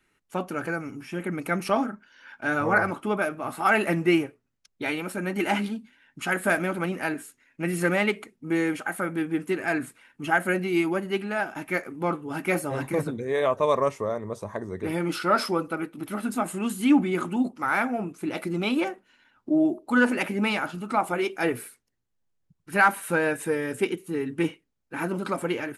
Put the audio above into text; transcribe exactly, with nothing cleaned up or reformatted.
فتره كده مش فاكر من كام شهر، آه ورقه اه. مكتوبه بقى باسعار الانديه. يعني مثلا النادي الاهلي مش عارفه مية وتمانين الف، نادي الزمالك ب- مش عارفه ب ميتين الف، مش عارفه نادي وادي دجله هكا برضه، هكذا وهكذا. اللي هي يعتبر رشوة يعني مثلا حاجة زي كده. هي مش رشوه، انت بت- بتروح تدفع الفلوس دي وبياخدوك معاهم في الاكاديميه، وكل ده في الاكاديميه عشان تطلع فريق الف، بتلعب في في فئه الب لحد ما تطلع فريق الف.